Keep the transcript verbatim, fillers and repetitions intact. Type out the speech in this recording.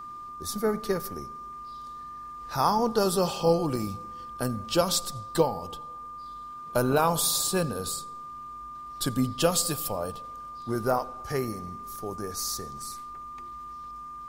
Listen very carefully. How does a holy and just God allow sinners to be justified without paying for their sins?